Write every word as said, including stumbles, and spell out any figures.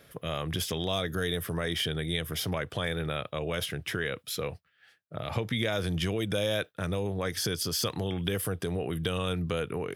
Um, just a lot of great information, again, for somebody planning a, a Western trip. So I uh, hope you guys enjoyed that. I know, like I said, it's a, something a little different than what we've done, but